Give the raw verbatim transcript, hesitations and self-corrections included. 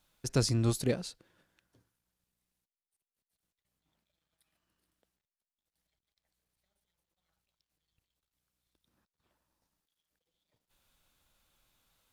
estas industrias.